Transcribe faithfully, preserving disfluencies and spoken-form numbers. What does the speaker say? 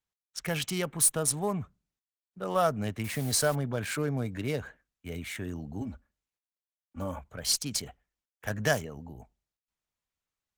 Скажете, я пустозвон? Да ладно, это еще не самый большой мой грех. Я еще и лгун. Но, простите, когда я лгу?